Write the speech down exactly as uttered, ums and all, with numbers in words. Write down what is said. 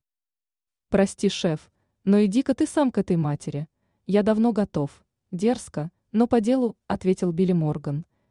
«Прости, шеф, но иди-ка ты сам к этой матери. Я давно готов», — дерзко, но по делу, ответил Билли Морган,